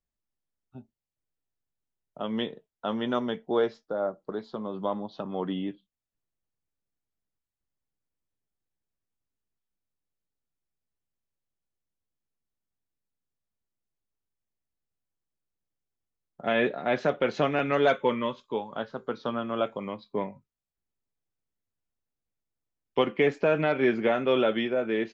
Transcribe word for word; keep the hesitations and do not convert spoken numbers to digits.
A mí, a mí no me cuesta, por eso nos vamos a morir. A, a esa persona no la conozco, a esa persona no la conozco. ¿Por qué están arriesgando la vida de